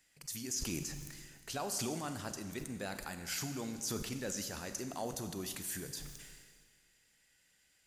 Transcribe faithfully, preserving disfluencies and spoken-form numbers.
Wie es geht. Klaus Lohmann hat in Wittenberg eine Schulung zur Kindersicherheit im Auto durchgeführt.